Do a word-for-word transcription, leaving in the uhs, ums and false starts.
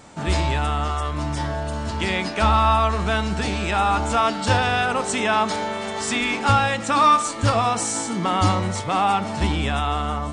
Si aitos dos mans par triam.